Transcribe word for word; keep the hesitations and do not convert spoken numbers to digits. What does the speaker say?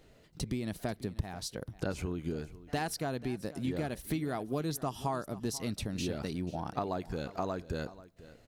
to be an effective pastor. That's really good. That's got to be the, you yeah. got to figure out what is the heart of this internship yeah. that you want. I like that. I like that.